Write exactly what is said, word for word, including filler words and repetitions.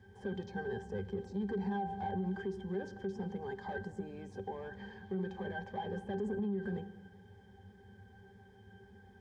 so deterministic. It's, you could have an increased risk for something like heart disease or rheumatoid arthritis. That doesn't mean you're going to